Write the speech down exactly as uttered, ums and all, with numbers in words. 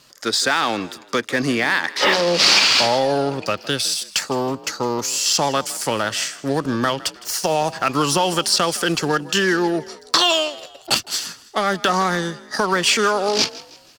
the sound, but can he act? Oh, that this too, too solid flesh would melt, thaw, and resolve itself into a dew. I die, Horatio.